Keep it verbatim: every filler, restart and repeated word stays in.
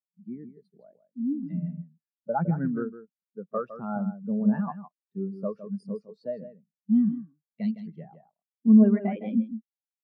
geared this way. Mm-hmm. And but I can remember the first time going out to a social, in a social setting. Yeah. Gangster Gala. When we were dating.